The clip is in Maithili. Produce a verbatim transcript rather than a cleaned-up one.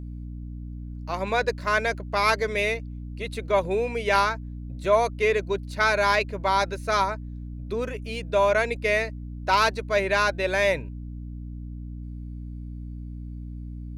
अहमद खानक पागमे किछु गहूम या जौ केर गुच्छा राखि बादशाह दुर्र ई दौरनिकेँ ताज पहिरा देलनि।